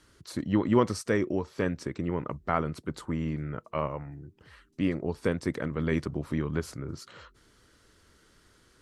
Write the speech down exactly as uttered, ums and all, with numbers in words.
to you you want to stay authentic, and you want a balance between um being authentic and relatable for your listeners.